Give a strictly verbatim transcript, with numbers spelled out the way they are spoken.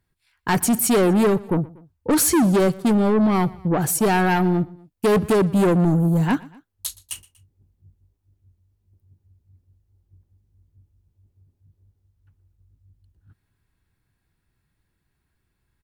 àti ti ẹ̀rí ọkàn, ó sì yẹ kí wọn ó máa hùwà sí ara wọn gẹ́gẹ́ bí ọmọ ìyá.